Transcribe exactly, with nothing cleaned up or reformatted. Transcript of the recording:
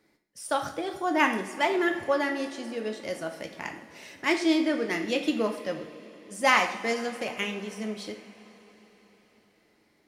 ساخته خودم نیست، ولی من خودم یه چیزی رو بهش اضافه کردم. من شنیده بودم یکی گفته بود زجر به اضافه انگیزه میشه